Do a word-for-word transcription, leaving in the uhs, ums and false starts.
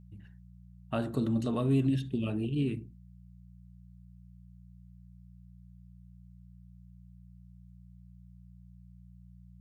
आजकल तो मतलब अवेयरनेस तो आ गई है।